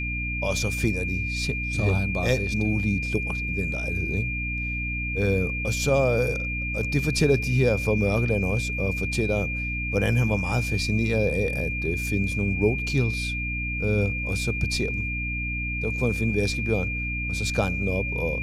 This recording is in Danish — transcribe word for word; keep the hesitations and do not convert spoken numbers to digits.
og så finder de simpelthen alt fest. muligt lort i den lejlighed, ikke? Øh, og så og det fortæller de her fra Mørkeland også, og fortæller, hvordan han var meget fascineret af at øh, finde sådan nogle roadkills, øh, og så partere dem. Der kunne han finde vaskebjørn, og så skar den op, og